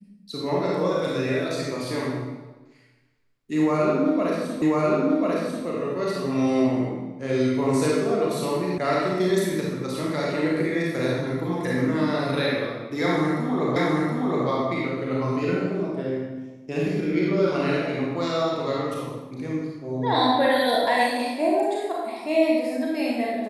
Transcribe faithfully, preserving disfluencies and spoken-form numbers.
Supongo que todo dependería de la situación. Igual me parece, su- igual me parece súper loco eso, como el concepto de los zombies. Cada quien tiene su interpretación, cada quien lo escribe diferente, no es como que hay una regla. Digamos, no es como los, no es como los vampiros, que los vampiros es como que tienes que escribirlo de manera que no pueda tocar el sol, ¿entiendes? O No, pero hay, es que hay muchos, fa- es que yo siento que interpretar